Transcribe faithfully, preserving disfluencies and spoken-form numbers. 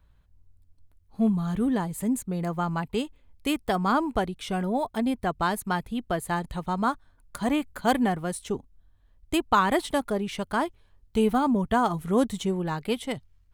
હું મારું લાયસન્સ મેળવવા માટે તે તમામ પરીક્ષણો અને તપાસમાંથી પસાર થવામાં ખરેખર નર્વસ છું. તે પાર જ ન કરી શકાય તેવા મોટા અવરોધ જેવું લાગે છે.